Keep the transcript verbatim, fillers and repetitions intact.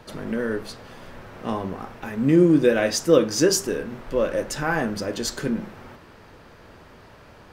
my nerves. Um, I knew that I still existed, but at times I just couldn't